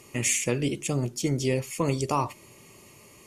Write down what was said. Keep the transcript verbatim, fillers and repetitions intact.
审理正进阶奉议大夫。